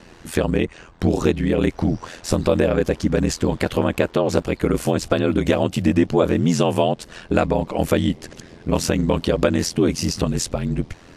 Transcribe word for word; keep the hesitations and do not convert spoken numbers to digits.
fermé pour réduire les coûts. Santander avait acquis Banesto en quatre-vingt-quatorze après que le Fonds espagnol de garantie des dépôts avait mis en vente la banque en faillite. L'enseigne bancaire Banesto existe en Espagne depuis